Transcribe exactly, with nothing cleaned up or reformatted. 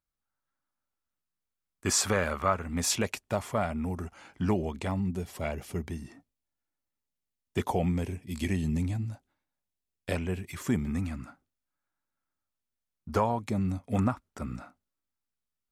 Det svävar med släckta stjärnor lågande skär förbi. Det kommer i gryningen eller i skymningen. Dagen och natten,